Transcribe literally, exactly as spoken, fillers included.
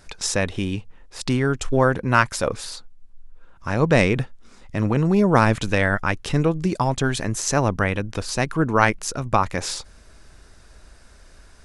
said he, "steer toward Naxos." I obeyed, and when we arrived there I kindled the altars and celebrated the sacred rites of Bacchus.